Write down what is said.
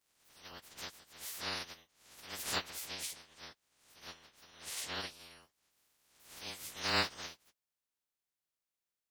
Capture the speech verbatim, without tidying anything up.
show you is lovely.